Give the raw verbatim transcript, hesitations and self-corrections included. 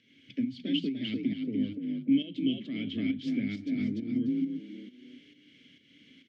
and especially happy for multiple projects that uh, we're